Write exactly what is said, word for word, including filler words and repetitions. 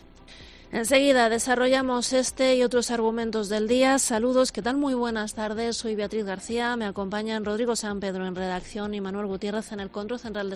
Enseguida desarrollamos este y otros argumentos del día. Saludos, ¿qué tal? Muy buenas tardes. Soy Beatriz García. Me acompañan Rodrigo San Pedro en redacción y Manuel Gutiérrez en el control central de